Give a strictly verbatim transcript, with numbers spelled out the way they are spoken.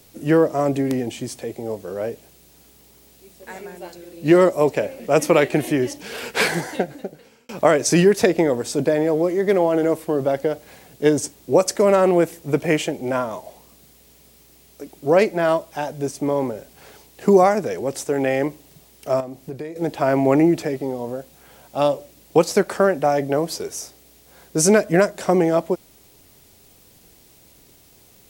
You're on duty and she's taking over, right? I'm on duty. You're, okay, that's what I confused. All right, so you're taking over. So Danielle, what you're going to want to know from Rebecca is what's going on with the patient now? Like right now at this moment. Who are they? What's their name? Um, the date and the time. When are you taking over? Uh, what's their current diagnosis? This is not, you're not coming up with